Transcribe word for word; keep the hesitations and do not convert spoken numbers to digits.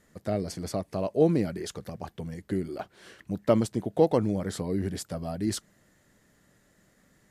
tällaisilla saattaa olla omia diskotapahtumia kyllä, mutta tämmöistä niin kuin koko nuorisoa yhdistävää diskoa